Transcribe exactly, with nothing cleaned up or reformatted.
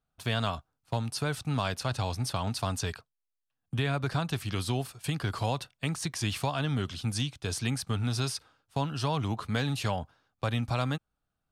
Werner vom zwölften Mai zweitausendzweiundzwanzig. Der bekannte Philosoph Finkelkraut ängstigt sich vor einem möglichen Sieg des Linksbündnisses von Jean-Luc Mélenchon bei den Parlaments